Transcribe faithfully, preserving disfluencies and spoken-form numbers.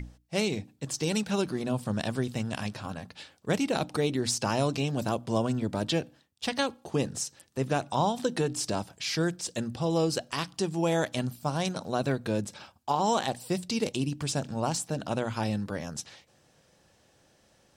Hey, it's Danny Pellegrino from Everything Iconic. Ready to upgrade your style game without blowing your budget? Check out Quince. They've got all the good stuff, shirts and polos, activewear, and fine leather goods, all at fifty to eighty percent less than other high-end brands.